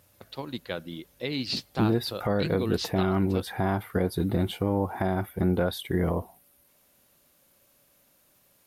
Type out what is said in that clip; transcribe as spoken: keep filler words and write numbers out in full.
This part of the town was half residential, half industrial.